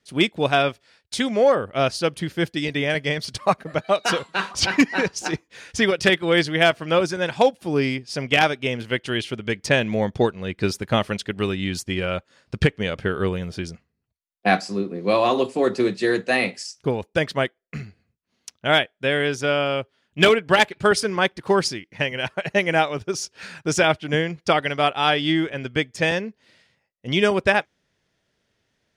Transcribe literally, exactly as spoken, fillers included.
week we'll have two more uh, sub two fifty Indiana games to talk about. So see, see what takeaways we have from those. And then hopefully some Gavitt games victories for the Big Ten, more importantly, because the conference could really use the uh, the pick-me-up here early in the season. Absolutely. Well, I'll look forward to it, Jared. Thanks. Cool. Thanks, Mike. All right. There is a noted bracket person, Mike DeCourcy, hanging out, hanging out with us this afternoon, talking about I U and the Big Ten. And you know what that